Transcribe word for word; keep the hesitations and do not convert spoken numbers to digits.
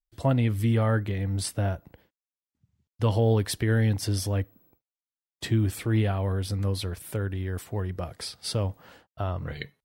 plenty of V R games that the whole experience is like two, three hours, and those are thirty or forty bucks. So, um, right.